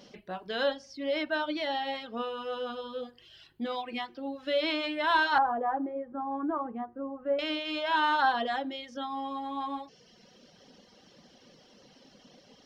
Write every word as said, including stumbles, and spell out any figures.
par-dessus les barrières, n'ont rien trouvé à la maison, n'ont rien trouvé à la maison.